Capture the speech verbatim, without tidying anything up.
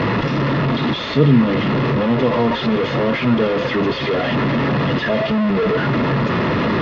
Suddenly, one of the Hawks made a flashing dive through the sky, attacking the river.